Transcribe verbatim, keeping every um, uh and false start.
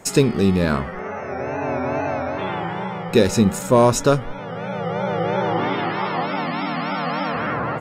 distinctly now. Getting faster.